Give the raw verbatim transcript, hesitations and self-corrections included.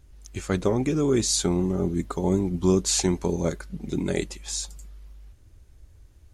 If I don't get away soon, I'll be going blood simple like the natives.